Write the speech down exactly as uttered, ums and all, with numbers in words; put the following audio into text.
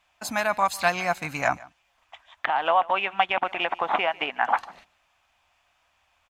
Μέρα από Αυστραλία, Φίβια. Καλό απόγευμα και από τη Λευκοσία, Αντίνα.